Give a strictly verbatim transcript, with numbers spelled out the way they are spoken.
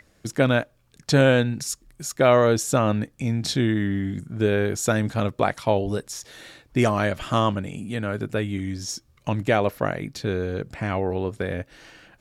was going to turn Skaro's son into the same kind of black hole that's the Eye of Harmony, you know, that they use on Gallifrey to power all of their